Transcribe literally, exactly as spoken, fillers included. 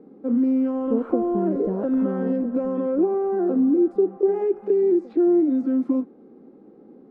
Vocalfy dot com. I need to break these chains and forget.